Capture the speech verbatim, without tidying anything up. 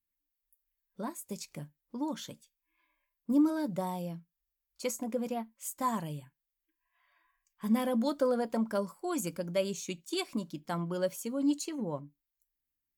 Ласточка — лошадь. Немолодая, честно говоря, старая. Она работала в этом колхозе, когда еще техники там было всего ничего.